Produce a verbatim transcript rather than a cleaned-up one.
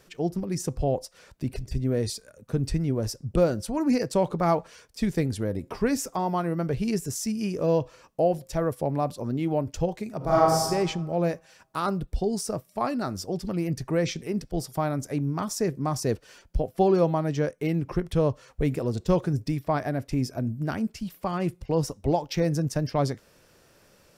which ultimately supports the continuous continuous burn. So what are we here to talk about? Two things really. Chris Armani, remember, he is the C E O of Terraform Labs on the new one, talking about Station Wallet and Pulsar Finance, ultimately integration into Pulsar Finance, a massive, massive portfolio manager in crypto where you get loads of tokens, DeFi, N F Ts, and ninety-five plus blockchains and centralized